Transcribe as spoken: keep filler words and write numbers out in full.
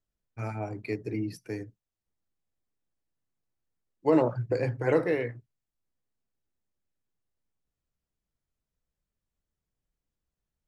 Ay, qué triste. Bueno, espe- espero que,